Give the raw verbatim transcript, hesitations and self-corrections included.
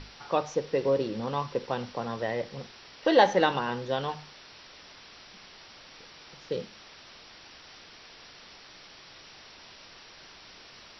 Cozzi e Pecorino, no? Che poi è un po' una ve- Quella se la mangiano. Sì.